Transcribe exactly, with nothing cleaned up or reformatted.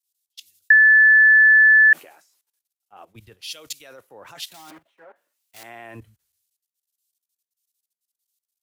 She did the podcast. Uh, we did a show together for HushCon. Sure. And